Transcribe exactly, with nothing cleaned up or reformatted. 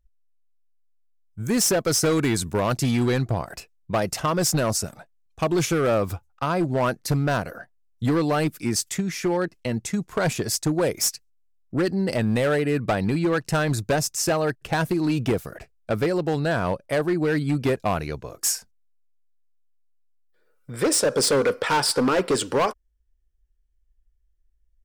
This episode is brought to you in part by Thomas Nelson, publisher of I Want to Matter. Your life is too short and too precious to waste. Written and narrated by New York Times bestseller Kathie Lee Gifford. Available now everywhere you get audiobooks. This episode of Pass the Mic is brought